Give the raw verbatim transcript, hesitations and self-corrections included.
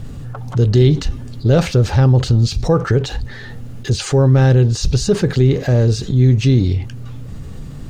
The date left of Hamilton's portrait is formatted specifically as U G.